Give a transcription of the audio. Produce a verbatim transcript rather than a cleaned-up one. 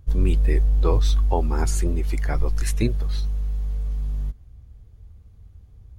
Admite dos o más significados distintos.